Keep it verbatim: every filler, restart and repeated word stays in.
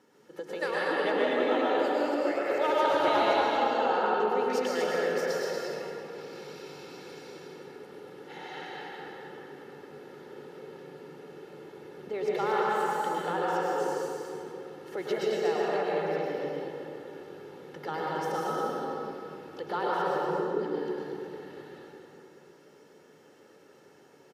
The thing no. that the Greek story first. There's gods and goddesses for just about everything. The god of the sun, the goddess of the moon,